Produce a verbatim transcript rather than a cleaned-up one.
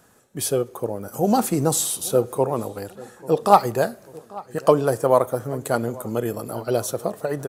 بسبب كورونا. هو ما في نص سبب كورونا وغيره. القاعدة في قول الله تبارك وتعالى: فمن كان منكم مريضا أو على سفر فعدة